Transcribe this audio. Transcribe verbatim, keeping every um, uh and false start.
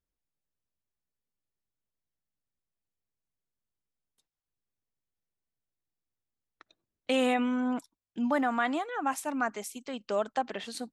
Em, bueno, mañana va a ser matecito y torta, pero yo